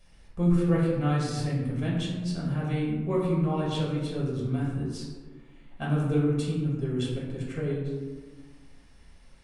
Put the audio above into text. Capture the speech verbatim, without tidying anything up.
Both recognize the same conventions and have a working knowledge of each other's methods and of the routine of their respective trade.